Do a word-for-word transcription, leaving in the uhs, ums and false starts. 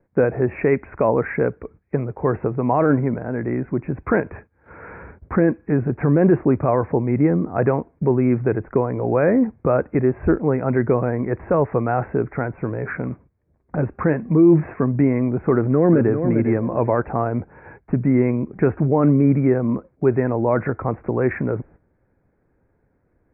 that has shaped scholarship in the course of the modern humanities, which is print. Print is a tremendously powerful medium. I don't believe that it's going away, but it is certainly undergoing itself a massive transformation as print moves from being the sort of normative, normative. medium of our time to being just one medium within a larger constellation of